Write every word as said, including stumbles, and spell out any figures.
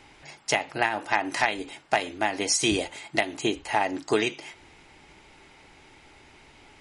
จากลาวผ่านไทยไปมาเลเซียดังที่ทานกุลิต